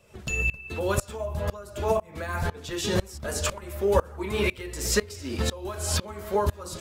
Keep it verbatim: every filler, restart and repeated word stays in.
But what's twelve plus twelve, you math magicians? That's twenty-four. We need to get to sixty. So what's twenty-four plus